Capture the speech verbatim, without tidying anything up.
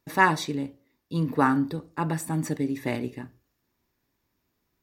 facile, in quanto abbastanza periferica.